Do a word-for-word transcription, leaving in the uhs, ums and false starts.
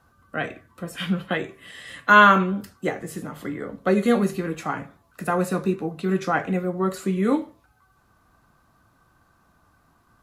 right? Press on right. Um, yeah, this is not for you, but you can always give it a try. Because I always tell people, give it a try. And if it works for you,